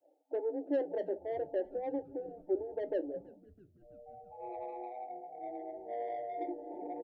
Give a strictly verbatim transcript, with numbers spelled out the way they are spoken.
Como dice el profesor José Agustín Pulido Peña.